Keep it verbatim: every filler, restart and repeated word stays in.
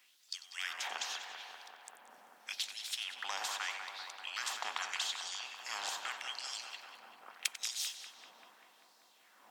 the righteous. The key blessings listed in the psalm is number one.